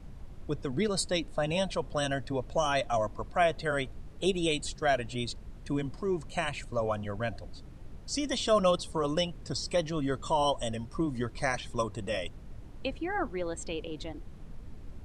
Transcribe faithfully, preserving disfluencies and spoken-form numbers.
with the Real Estate Financial Planner to apply our proprietary eighty-eight strategies to improve cash flow on your rentals. See the show notes for a link to schedule your call and improve your cash flow today. If you're a real estate agent,